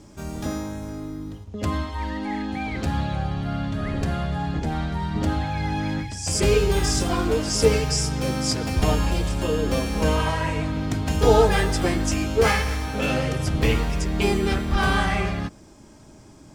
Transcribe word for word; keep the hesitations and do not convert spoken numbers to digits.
Sing a song of sixpence, a pocket full of rye, four and twenty blackbirds baked in the pie.